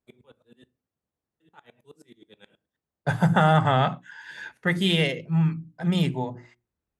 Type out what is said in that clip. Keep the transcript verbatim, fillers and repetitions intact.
Importante citar, inclusive, né? Aham. Porque, hum, amigo.